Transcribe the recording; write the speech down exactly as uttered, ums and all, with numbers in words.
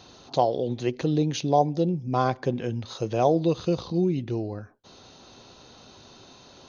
Een aantal ontwikkelingslanden maken een geweldige groei door.